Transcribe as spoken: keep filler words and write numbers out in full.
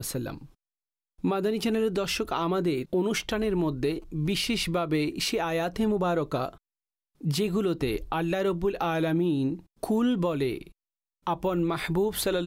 ওয়াসাল্লাম। মাদানী চ্যানেলের দর্শক, আমাদের অনুষ্ঠানের মধ্যে বিশেষভাবে সে আয়াতে মুবারকা যেগুলোতে আল্লাহ রব্বুল আলামিন কুল বলে আপন মাহবুব সাল্লাল্লাহু